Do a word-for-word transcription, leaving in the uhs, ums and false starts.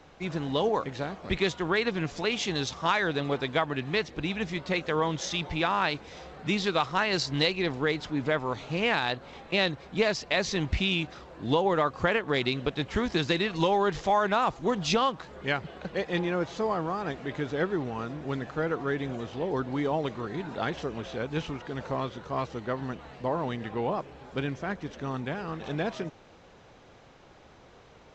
even lower. Exactly. Because the rate of inflation is higher than what the government admits, but even if you take their own C P I, these are the highest negative rates we've ever had. And yes, S and P lowered our credit rating, but the truth is they didn't lower it far enough. We're junk. Yeah, and, and you know, it's so ironic because everyone, when the credit rating was lowered, we all agreed, I certainly said, this was going to cause the cost of government borrowing to go up. But in fact, it's gone down, and that's in